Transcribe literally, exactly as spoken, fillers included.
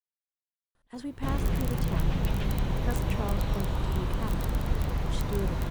As we passed through the town, Cousin Charles pointed to the cabin, which stood